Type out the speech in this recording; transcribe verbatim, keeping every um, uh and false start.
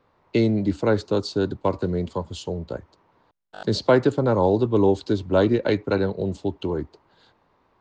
en die Vrystaatse Departement van Gesondheid. Ten spyte van herhaalde beloftes bly die uitbreiding onvoltooid.